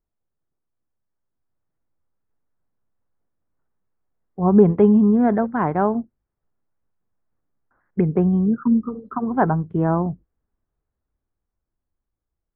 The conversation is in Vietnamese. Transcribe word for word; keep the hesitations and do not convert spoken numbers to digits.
Ủa biển Tình hình như là đâu phải đâu. Biển Tình hình như không không không có phải bằng Kiều.